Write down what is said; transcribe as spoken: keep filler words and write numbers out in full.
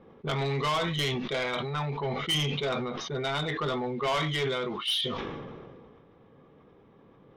La Mongolia interna ha un confine internazionale con la Mongolia e la Russia.